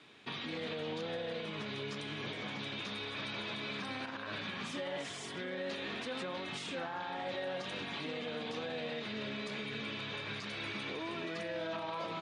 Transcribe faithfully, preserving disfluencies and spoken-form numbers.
Get away. I'm desperate. Don't try to get away.